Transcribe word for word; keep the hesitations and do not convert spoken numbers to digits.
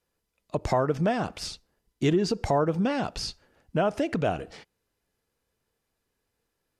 a part of maps. It is a part of maps. Now think about it.